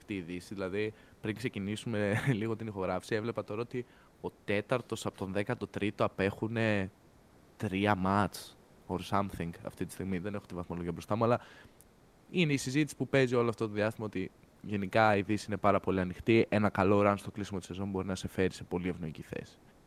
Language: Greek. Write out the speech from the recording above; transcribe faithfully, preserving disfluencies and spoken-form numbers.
αυτή η είδηση. Δηλαδή, πριν ξεκινήσουμε λίγο την ηχογράφηση, έβλεπα τώρα ότι ο τέταρτος από τον δέκατο τρίτο απέχουν τρία μάτς or something αυτή τη στιγμή. Δεν έχω τη βαθμολογία μπροστά μου, αλλά είναι η συζήτηση που παίζει όλο αυτό το διάστημα ότι γενικά η Δύση είναι πάρα πολύ ανοιχτή. Ένα καλό run στο κλείσιμο της σεζόν μπορεί να σε φέρει σε πολύ ευνοϊκή θέση.